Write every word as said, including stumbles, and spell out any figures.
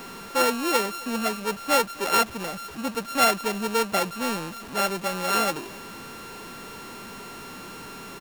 For years he has reproached the optimist with the charge that he lived by dreams rather than reality.